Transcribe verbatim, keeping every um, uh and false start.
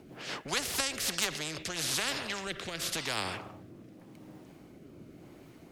With thanksgiving, present your request to God.